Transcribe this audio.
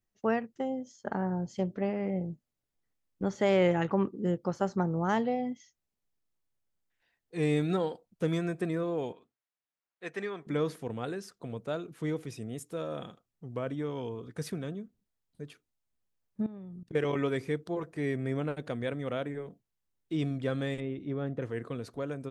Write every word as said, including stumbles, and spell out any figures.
fuertes, a siempre, no sé, algo de cosas manuales. Eh, no, también he tenido, he tenido empleos formales como tal. Fui oficinista varios, casi un año, de hecho. Mm, Pero lo dejé porque me iban a cambiar mi horario y ya me iba a interferir con la escuela.